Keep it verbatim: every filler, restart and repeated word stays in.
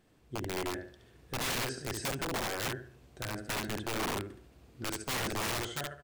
you name it. It is a simple wire that has done its way of this thing is not sharp.